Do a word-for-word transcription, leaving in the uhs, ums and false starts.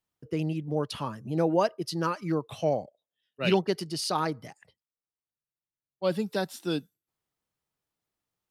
that they need more time. You know what? It's not your call. Right. You don't get to decide that. Well, I think that's the